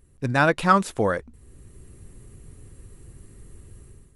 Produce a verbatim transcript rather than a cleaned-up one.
then that accounts for it.